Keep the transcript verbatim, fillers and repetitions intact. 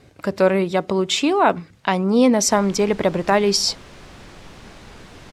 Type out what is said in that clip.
которые я получила, они на самом деле приобретались